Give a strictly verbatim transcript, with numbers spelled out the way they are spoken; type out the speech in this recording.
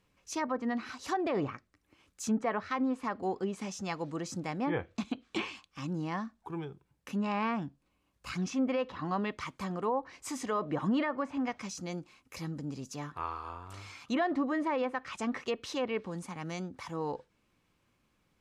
시아버지는 현대의학. 진짜로 한의사고 의사시냐고 물으신다면 예. 아니요. 그러면 그냥 당신들의 경험을 바탕으로 스스로 명의라고 생각하시는 그런 분들이죠. 아. 이런 두 분 사이에서 가장 크게 피해를 본 사람은 바로